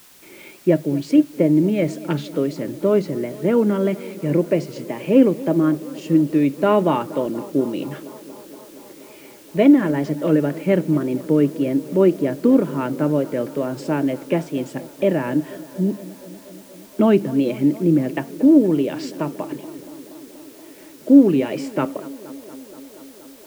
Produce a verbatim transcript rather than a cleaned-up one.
Ja kun sitten mies astui sen toiselle reunalle ja rupesi sitä heiluttamaan, syntyi tavaton kumina. Venäläiset olivat Hermanin poikien, poikia turhaan tavoiteltuaan saaneet käsiinsä erään noitamiehen nimeltä Kuuliastapani. Kuuliaistapa.